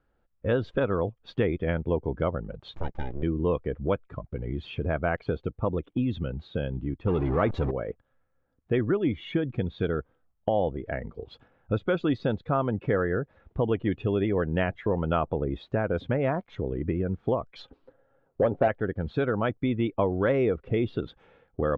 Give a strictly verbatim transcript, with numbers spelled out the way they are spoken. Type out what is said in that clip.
As federal, state, and local governments take a new look at what companies should have access to public easements and utility rights-of-way, they really should consider all the angles, especially since common carrier, public utility, or natural monopoly status may actually be in flux. One factor to consider might be the array of cases where a